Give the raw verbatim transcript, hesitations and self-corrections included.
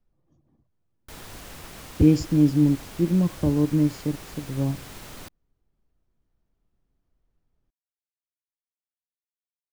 песня из мультфильма холодное сердце два.